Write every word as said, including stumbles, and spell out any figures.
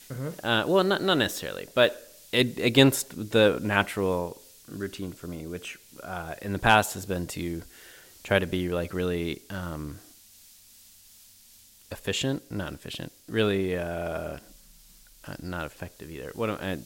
Mm-hmm. Uh, well, not not necessarily, but it, against the natural routine for me, which uh, in the past has been to try to be like really um, efficient, not efficient, really uh, not effective either. What am I,